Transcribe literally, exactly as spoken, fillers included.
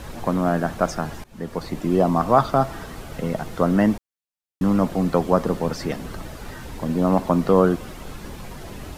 con una de las tasas de positividad más bajas, eh, actualmente en uno punto cuatro por ciento. Continuamos con todo el